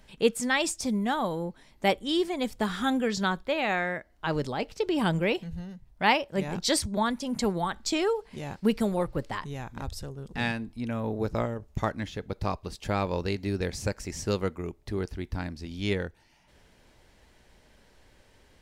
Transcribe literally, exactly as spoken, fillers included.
It's nice to know that even if the hunger's not there, I would like to be hungry, mm-hmm. right? Like yeah. just wanting to want to, yeah. we can work with that. Yeah, absolutely. And, you know, with our partnership with Topless Travel, they do their Sexy Silver group two or three times a year.